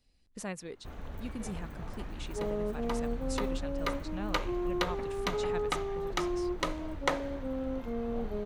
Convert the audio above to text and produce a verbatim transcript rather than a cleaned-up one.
Besides which, you can see how completely she's identified herself with Swedish Chantel's nationality and adopted French habits and prejudices.